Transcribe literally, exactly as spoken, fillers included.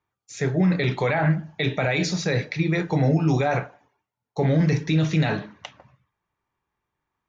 Según el Corán, el paraíso se describe como un lugar, como un destino final.